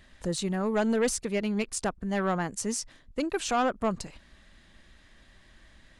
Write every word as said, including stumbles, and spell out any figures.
As you know, run the risk of getting mixed up in their romances. Think of Charlotte Bronte.